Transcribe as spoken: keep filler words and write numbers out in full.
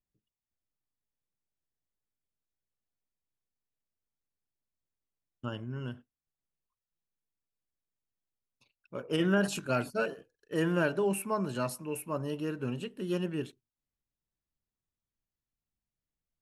Aynen öyle. Enver çıkarsa Enver de Osmanlıca. Aslında Osmanlı'ya geri dönecek de yeni bir